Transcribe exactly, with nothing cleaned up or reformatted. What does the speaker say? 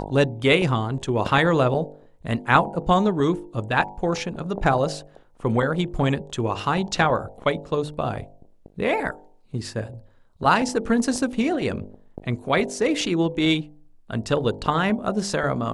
led Gihon to a higher level and out upon the roof of that portion of the palace, from where he pointed to a high tower quite close by. "There," he said, "lies the Princess of Helium, and quite safe she will be until the time of the ceremony."